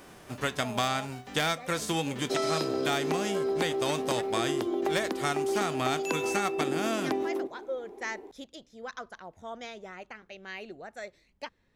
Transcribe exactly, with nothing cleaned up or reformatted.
ประจำบานจากกระทรวงยุติธรรมได้ไหมในตอนต่อไปและท่านสามารถปรึกษาปัญหายังไม่แบบว่าเออจะคิดอีกทีว่าเอาจะเอาพ่อแม่ย้ายต่างไปไหมหรือว่าจะ